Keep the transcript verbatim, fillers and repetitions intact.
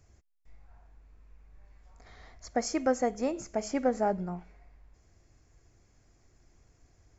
спасибо за день спасибо за одно